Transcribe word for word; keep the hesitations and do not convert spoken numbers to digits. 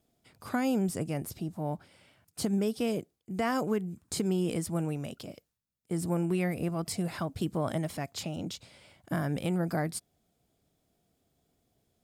crimes against people, to make it, that would, to me, is when we make it, is when we are able to help people and affect change um, in regards